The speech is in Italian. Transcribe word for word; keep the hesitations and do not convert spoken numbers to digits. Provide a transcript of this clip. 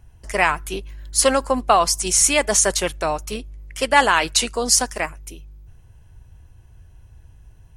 consacrati sono composti sia da sacerdoti che da laici consacrati.